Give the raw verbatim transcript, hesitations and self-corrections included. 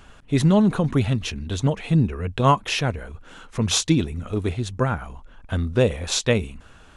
His non-comprehension does not hinder a dark shadow from stealing over his brow, and there staying.